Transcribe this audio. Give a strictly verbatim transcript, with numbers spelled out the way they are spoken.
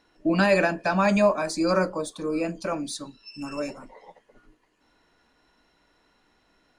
Una de gran tamaño ha sido reconstruida en Tromsø, Noruega.